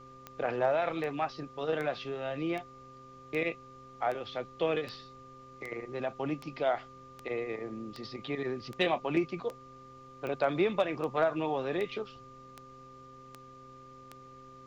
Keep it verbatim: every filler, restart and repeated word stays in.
trasladarle más el poder a la ciudadanía que a los actores eh, de la política, eh, si se quiere, del sistema político, pero también para incorporar nuevos derechos,